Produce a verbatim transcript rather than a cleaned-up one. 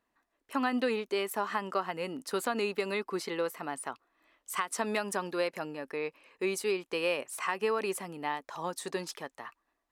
평안도 일대에서 항거하는 조선 의병을 구실로 삼아서 사천 명 정도의 병력을 의주 일대에 사 개월 이상이나 더 주둔시켰다.